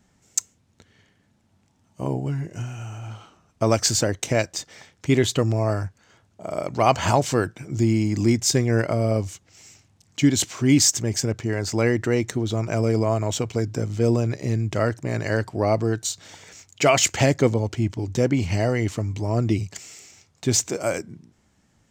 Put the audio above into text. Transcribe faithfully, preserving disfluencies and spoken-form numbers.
Oh, where? Uh, Alexis Arquette, Peter Stormare, uh, Rob Halford, the lead singer of Judas Priest, makes an appearance. Larry Drake, who was on L A Law and also played the villain in Darkman. Eric Roberts, Josh Peck of all people, Debbie Harry from Blondie. Just uh,